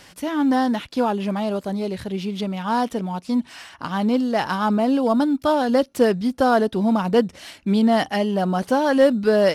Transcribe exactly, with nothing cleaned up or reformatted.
تاعنا نحكيو على الجمعية الوطنية لخريجي الجامعات المعطلين عن العمل ومن طالت بطالتهم عدد من المطالب